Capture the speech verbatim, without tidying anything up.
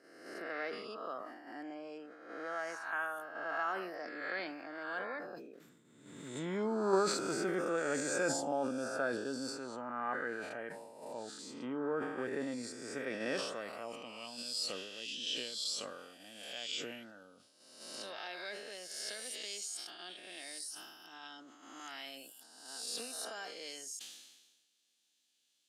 right? And they realize how the value that you bring, and they want to work with you. You work specifically, like you said, small to mid-sized businesses, owner-operator type folks. Do you work within any specific niche, like health and wellness, or relationships, or manufacturing, or? So I work with service-based entrepreneurs. Um, my uh, sweet spot is